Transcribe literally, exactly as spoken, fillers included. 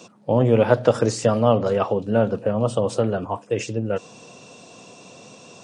Ona görə hətta xristianlar da, yəhudilər də Peyğəmbər sallallahu əleyhi və səlləm haqqında eşidiblər.